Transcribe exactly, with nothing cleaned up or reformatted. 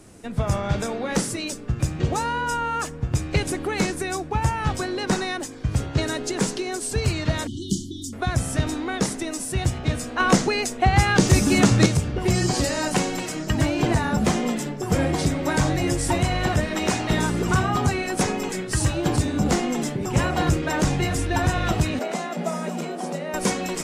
And for the West Sea, wow, it's a crazy world we're living in, and I just can't see that. Us immersed in sin is all we have to give these futures made of virtual insanity. Now always seem to be governed by this love we have for useless.